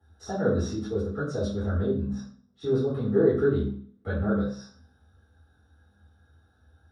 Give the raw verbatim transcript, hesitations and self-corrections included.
Center of the seats was the princess with her maidens. She was looking very pretty, but nervous.